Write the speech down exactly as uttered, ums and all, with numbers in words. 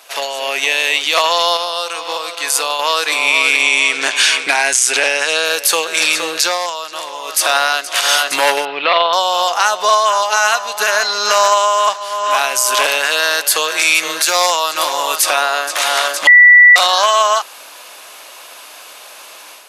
پای یار بگذاریم، نظر تو این جان و تن. مولا ابا عبدالله، نظر تو این جان و تن.